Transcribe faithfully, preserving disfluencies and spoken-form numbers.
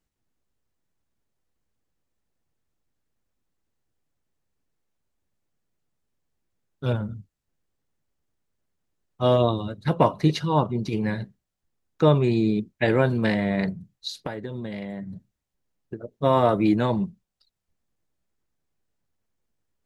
เออเออถ้าบอกที่ชอบจริงๆนะก็มีไอรอนแมนสไปเดอร์แมนแล้วก็วีนอม